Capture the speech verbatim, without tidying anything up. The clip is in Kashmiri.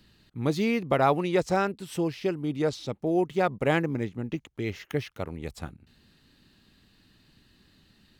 مزید بڑاوُن یژھان تہٕ سوشل میڈیا سپورٹ یا برانڈ مینجمنٹٕچ پیشکش کرُن یژھان۔